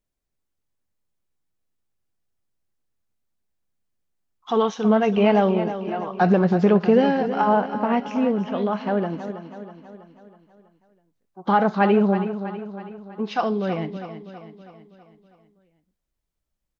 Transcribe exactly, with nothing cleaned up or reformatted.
خلاص المرة الجاية لو لو قبل ما تنزلوا كده ابعت لي وان شاء الله احاول انزل اتعرف عليهم ان شاء الله يعني.